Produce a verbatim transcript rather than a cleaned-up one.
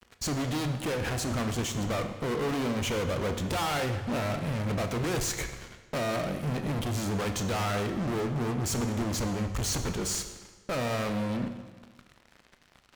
So we did get, have some conversations about, early on the show, about right to die uh, and about the risk uh, in, in cases of right to die with, with somebody doing something precipitous. Um,